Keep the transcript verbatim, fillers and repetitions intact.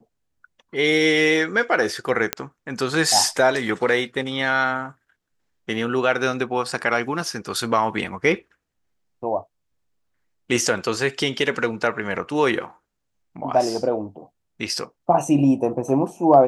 Eh, me parece correcto. Entonces, Ah, dale, yo por ahí tenía, tenía un lugar de donde puedo sacar algunas, entonces vamos bien, ¿ok? tú vas. Listo, entonces, ¿quién quiere preguntar primero, tú o yo? Dale, yo Vas. pregunto. Listo. Facilita, empecemos suave.